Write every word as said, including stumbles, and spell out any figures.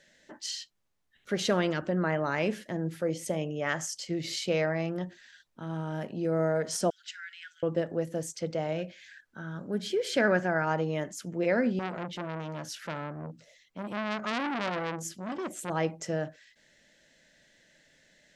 for showing up in my life and for saying yes to sharing uh, your soul journey a little bit with us today. Uh, would you share with our audience where you are joining us from, and in your own words, what it's like to